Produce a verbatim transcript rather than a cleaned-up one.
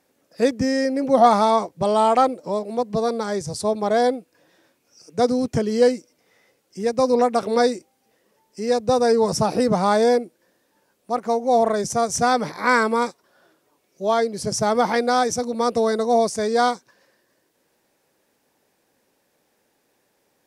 ciddii nin wuxuu ahaa ballaadhan oo ummad badanna aysa soo mareen dad uu taliyey iyo dad ula dhaqmay iyo dad ay saaxiib ahaayeen marka ugu horreysa saamax caama waynu isa saamaxaynaa isagu maanta way naga hooseeyaa